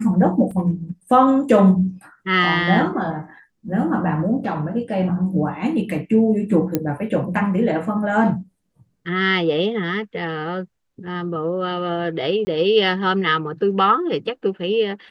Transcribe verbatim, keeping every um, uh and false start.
phần đất, một phần phân trùng. À. Còn nếu mà nếu mà bà muốn trồng mấy cái cây mà ăn quả như cà chua, dưa chuột thì bà phải trộn tăng tỷ lệ phân lên. À vậy hả? Trời ơi. À, bộ để để hôm nào mà tôi bón thì chắc tôi phải